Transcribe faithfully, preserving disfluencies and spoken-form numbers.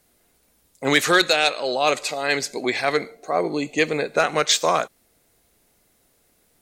And we've heard that a lot of times, but we haven't probably given it that much thought.